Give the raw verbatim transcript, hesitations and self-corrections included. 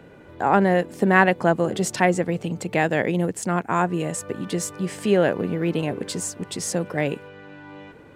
On a thematic level, it just ties everything together. You know, it's not obvious, but you just, you feel it when you're reading it, which is which is so great.